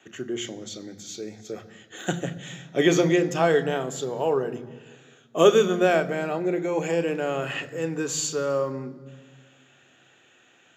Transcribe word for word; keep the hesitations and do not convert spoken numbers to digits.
For traditionalists, I meant to say. So I guess I'm getting tired now, so already. Other than that, man, I'm going to go ahead and uh, end this um,